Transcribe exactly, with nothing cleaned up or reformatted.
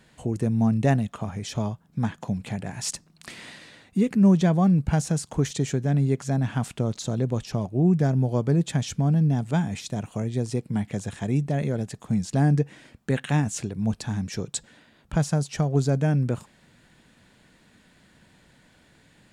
خورده ماندن کاهش‌ها محکوم کرده است. یک نوجوان پس از کشته شدن یک زن هفتاد ساله با چاقو در مقابل چشمان نوه‌اش در خارج از یک مرکز خرید در ایالت کوینزلند به قتل متهم شد. پس از چاقو زدن به